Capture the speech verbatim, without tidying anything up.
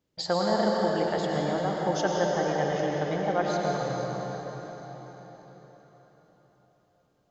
La Segona República Espanyola fou secretari de l'Ajuntament de Barcelona.